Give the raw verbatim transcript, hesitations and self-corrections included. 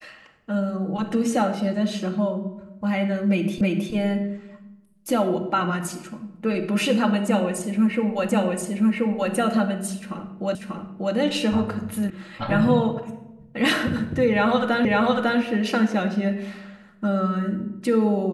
嗯，我读小学的时候，我还能每天每天叫我爸妈起床。对，不是他们叫我起床，是我叫我起床，是我叫他们起床。我床，我那时候可自，然后，然后对，然后当然后当时上小学，嗯、就